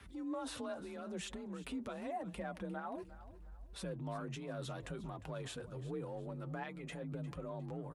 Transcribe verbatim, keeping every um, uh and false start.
"You must let the other steamer keep ahead, Captain Allen," said Margie as I took my place at the wheel when the baggage had been put on board.